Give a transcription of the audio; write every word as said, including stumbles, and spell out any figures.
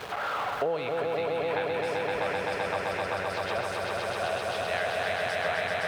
Or you could think we have this just a generic Angus Brain.